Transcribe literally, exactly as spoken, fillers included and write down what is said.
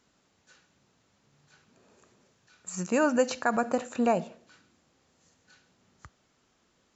звездочка баттерфляй